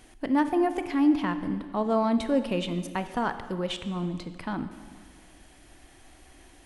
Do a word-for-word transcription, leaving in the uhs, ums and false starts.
But nothing of the kind happened, although on two occasions I thought the wished moment had come.